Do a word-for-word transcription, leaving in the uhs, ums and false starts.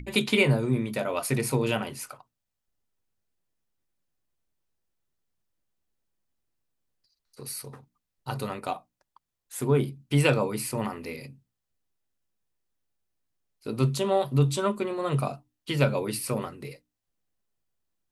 だけ綺麗な海見たら忘れそうじゃないですか。そうそう。あとなんか、すごいピザが美味しそうなんで、そうどっちも、どっちの国もなんかピザが美味しそうなんで、